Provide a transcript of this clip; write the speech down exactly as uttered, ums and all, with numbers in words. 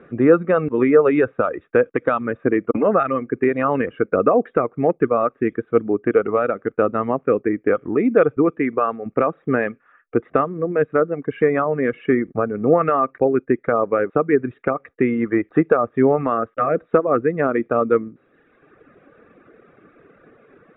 diezgan liela iesaiste. Tā kā mēs arī to novērojam, ka tie jaunieši ar tādu augstāku motivāciju, kas varbūt ir arī vairāk ar tādām apveltīti ar līderu dotībām un prasmēm. Pēc tam nu, mēs redzam, ka šie jaunieši vai nu nonāk politikā vai sabiedriski aktīvi citās jomās. Tā ir savā ziņā arī tāda